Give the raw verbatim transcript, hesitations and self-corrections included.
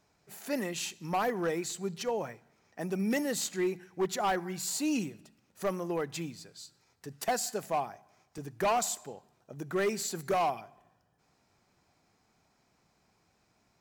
finish my race with joy, and the ministry which I received from the Lord Jesus, to testify to the gospel of the grace of God.